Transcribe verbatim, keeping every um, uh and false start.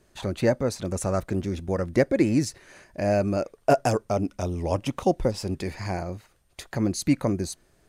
Chairperson of the South African Jewish Board of Deputies, um, a, a, a logical person to have to come and speak on this